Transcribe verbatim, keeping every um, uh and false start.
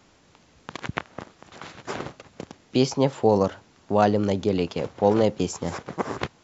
песня voler валим на гелике полная песня